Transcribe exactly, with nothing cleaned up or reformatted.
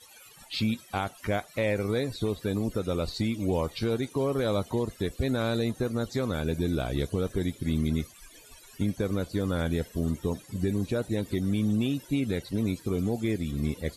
C H R, sostenuta dalla Sea-Watch, ricorre alla Corte Penale Internazionale dell'Aia, quella per i crimini internazionali appunto. Denunciati anche Minniti, l'ex ministro, e Mogherini, ex